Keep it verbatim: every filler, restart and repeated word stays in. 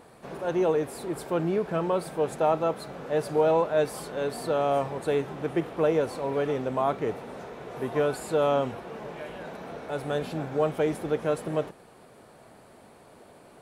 Ideal. It's it's for newcomers, for startups, as well as as uh, let's say the big players already in the market, because um, as mentioned, one face to the customer.